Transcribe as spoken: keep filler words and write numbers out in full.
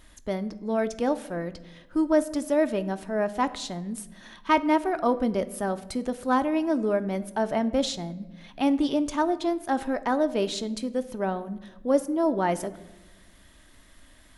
Lord Guildford, who was deserving of her affections, had never opened itself to the flattering allurements of ambition, and the intelligence of her elevation to the throne was nowise a